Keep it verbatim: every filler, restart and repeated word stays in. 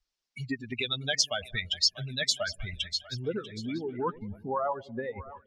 He did it again on the next five pages, and the next five pages, and literally we were working four hours a day